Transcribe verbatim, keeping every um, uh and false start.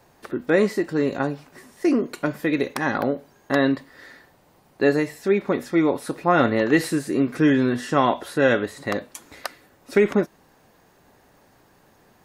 But basically, I think I figured it out, and there's a three point three volt supply on here. This is including the Sharp service tip. three point